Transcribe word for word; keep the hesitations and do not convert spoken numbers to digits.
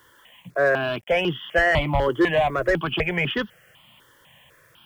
Euh, quinze cents, et mon Dieu, là, le matin, pour checker mes chiffres.